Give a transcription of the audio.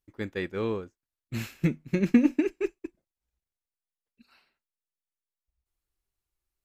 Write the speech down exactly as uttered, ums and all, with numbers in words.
cincuenta y dos.